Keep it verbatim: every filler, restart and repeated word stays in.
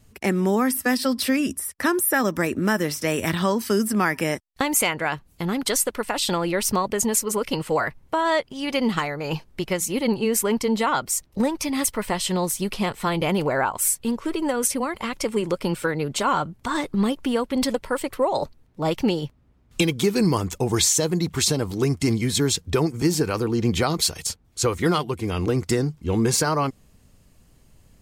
and more special treats. Come celebrate Mother's Day at Whole Foods Market. I'm Sandra, and I'm just the professional your small business was looking for. But you didn't hire me because you didn't use LinkedIn Jobs. LinkedIn has professionals you can't find anywhere else, including those who aren't actively looking for a new job, but might be open to the perfect role, like me. In a given month, over seventy percent of LinkedIn users don't visit other leading job sites. So if you're not looking on LinkedIn, you'll miss out on...